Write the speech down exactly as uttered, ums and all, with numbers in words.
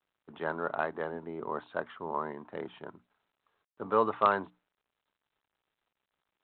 gender identity, or sexual orientation. The bill defines